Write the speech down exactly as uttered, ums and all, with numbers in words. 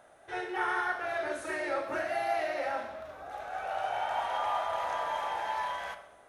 And now, baby, say a prayer.